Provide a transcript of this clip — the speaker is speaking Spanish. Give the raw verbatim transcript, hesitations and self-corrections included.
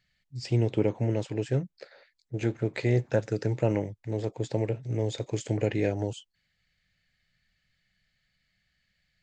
si no tuviera como una solución, yo creo que tarde o temprano nos acostumbra- nos acostumbraríamos.